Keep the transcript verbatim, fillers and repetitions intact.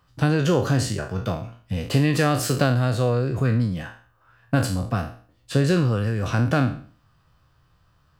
他的肉开始咬不动，哎，天天叫他吃蛋，他说会腻啊，那怎么办？所以任何有含蛋